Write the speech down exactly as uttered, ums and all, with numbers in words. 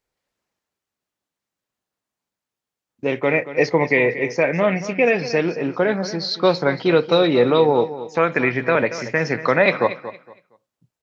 Del conejo, es como que, exa- no, ni siquiera eso, o sea, el, el conejo hacía sus cosas tranquilo todo y el lobo solamente le irritaba la existencia del conejo.